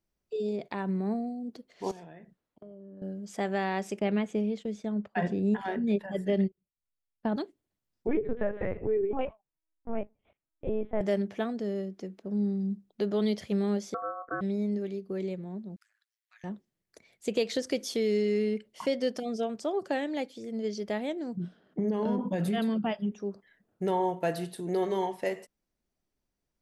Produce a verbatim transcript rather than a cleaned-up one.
et amandes. Ouais, ouais. Heu, ça va c'est quand même assez riche aussi en Ouais, protéines ouais, et tout à ça fait. donne pardon? Oui, tout à fait, oui, oui. Ouais, ouais et ça donne plein de de bons de bons nutriments aussi, vitamines, oligo-éléments donc voilà. C'est quelque chose que tu fais de temps en temps quand même la cuisine végétarienne ou, Mmh. heu, Non, pas du tout. vraiment pas du tout? Non, pas du tout. Non, non, en fait